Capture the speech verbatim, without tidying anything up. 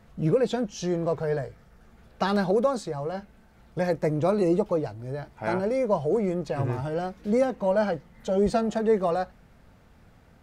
如果你想轉個距離，但係好多時候咧，你係定咗你喐個人嘅啫。但係呢個好遠嚼埋去啦，呢一個咧係最新出呢個咧。